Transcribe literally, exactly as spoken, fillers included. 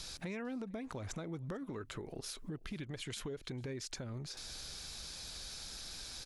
I got around the bank last night with burglar tools, repeated Mister Swift in dazed tones.